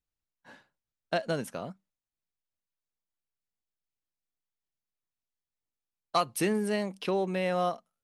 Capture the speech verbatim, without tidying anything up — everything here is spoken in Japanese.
え、何ですか？あ、全然共鳴は